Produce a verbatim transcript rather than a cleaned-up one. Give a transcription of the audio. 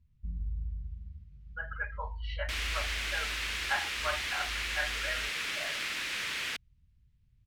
The crippled ship was towed at Whitehouse for temporary repairs.